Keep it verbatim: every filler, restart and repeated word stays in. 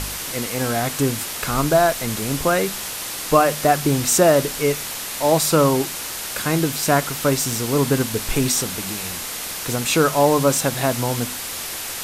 and interactive combat and gameplay. But that being said, it also kind of sacrifices a little bit of the pace of the game, because I'm sure all of us have had moments